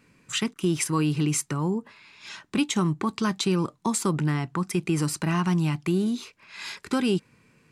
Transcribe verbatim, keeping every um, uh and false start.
všetkých svojich listov, pričom potlačil osobné pocity zo správania tých, ktorí